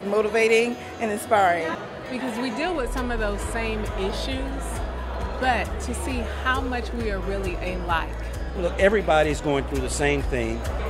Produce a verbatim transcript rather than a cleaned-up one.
Motivating and inspiring. Because we deal with some of those same issues, but to see how much we are really alike. Look, everybody's going through the same thing.